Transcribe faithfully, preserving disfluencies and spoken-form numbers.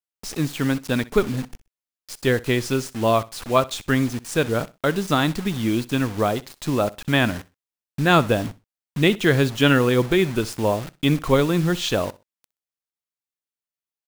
instruments and equipment, staircases, locks, watch springs, et cetera are designed to be used in a right-to-left manner. Now then, nature has generally obeyed this law in coiling her shell.